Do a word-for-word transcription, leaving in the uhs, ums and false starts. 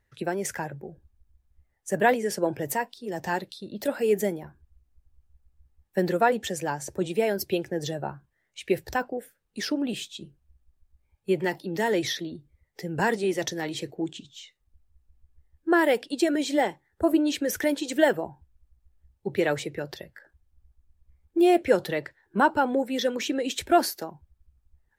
poszukiwanie skarbu. Zabrali ze sobą plecaki, latarki i trochę jedzenia. Wędrowali przez las, podziwiając piękne drzewa, śpiew ptaków i szum liści. Jednak im dalej szli, tym bardziej zaczynali się kłócić. Marek, idziemy źle, powinniśmy skręcić w lewo, upierał się Piotrek. Nie, Piotrek, mapa mówi, że musimy iść prosto.